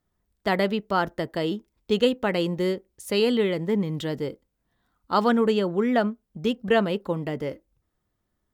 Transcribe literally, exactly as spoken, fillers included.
தடவிப் பார்த்த கை, திகைப்படைந்து, செயலிழந்து நின்றது. அவனுடைய உள்ளம், திக்பிரமை கொண்டது.